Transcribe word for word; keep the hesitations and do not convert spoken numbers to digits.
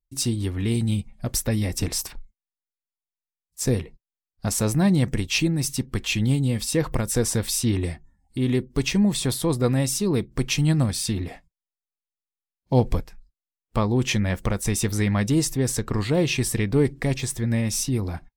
явлений, обстоятельств. Цель. Осознание причинности подчинения всех процессов силе, или почему все созданное силой подчинено силе. Опыт. Полученная в процессе взаимодействия с окружающей средой качественная сила,